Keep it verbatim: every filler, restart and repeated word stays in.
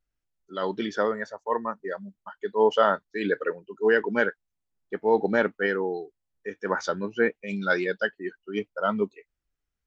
la he utilizado en esa forma, digamos, más que todo, o sea, sí, le pregunto qué voy a comer, qué puedo comer, pero este, basándose en la dieta que yo estoy esperando, que